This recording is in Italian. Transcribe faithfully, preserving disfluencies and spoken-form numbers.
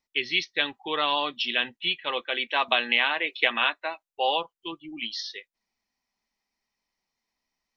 Esiste ancora oggi l'antica località balneare chiamata Porto di Ulisse.